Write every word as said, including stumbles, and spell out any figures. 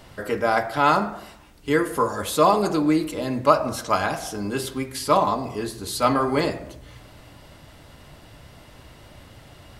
America dot com, here for our Song of the Week and Buttons class, and this week's song is The Summer Wind.